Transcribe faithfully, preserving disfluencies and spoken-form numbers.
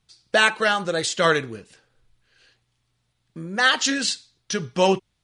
background that I started with. Matches to both